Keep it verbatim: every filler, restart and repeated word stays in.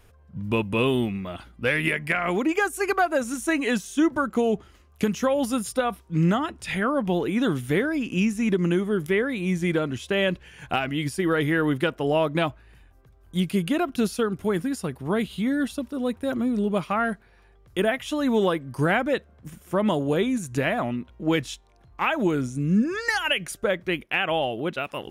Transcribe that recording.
Ba-boom. There you go. What do you guys think about this? This thing is super cool. Controls and stuff, not terrible either. Very easy to maneuver, very easy to understand. Um, you can see right here, we've got the log. Now, you can get up to a certain point. I think it's like right here or something like that, maybe a little bit higher. It actually will like grab it from a ways down, which I was not expecting at all, which I thought was